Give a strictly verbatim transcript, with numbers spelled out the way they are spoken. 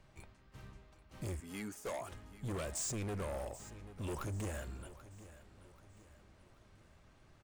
If you thought you had seen it all, look again.